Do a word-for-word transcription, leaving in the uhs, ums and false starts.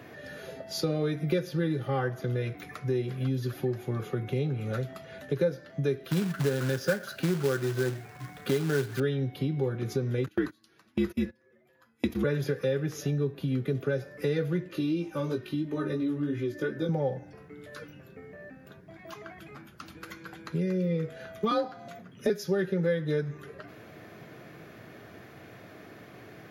So it gets really hard to make the useful for, for gaming, right? Because the key, the N S X keyboard is a gamer's dream keyboard. It's a matrix. It, it it registers every single key. You can press every key on the keyboard and you register them all. Yay! Well, it's working very good.